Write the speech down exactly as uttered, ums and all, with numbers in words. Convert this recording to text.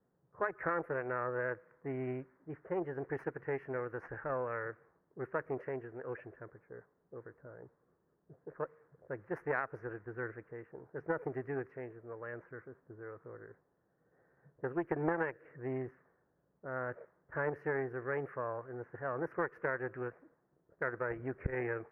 quite confident now that the, these changes in precipitation over the Sahel are reflecting changes in the ocean temperature over time. It's like, it's like just the opposite of desertification. It's nothing to do with changes in the land surface to zeroth order. Because we can mimic these uh, time series of rainfall in the Sahel. And this work started with started by a U K uh,